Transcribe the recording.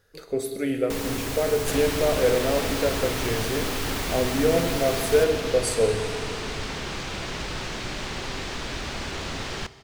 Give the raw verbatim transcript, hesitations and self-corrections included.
Costruì la principale azienda aeronautica francese, Avions Marcel Dassault.